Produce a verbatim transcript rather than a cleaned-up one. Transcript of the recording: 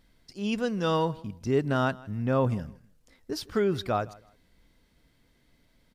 even though he did not know him. This proves God's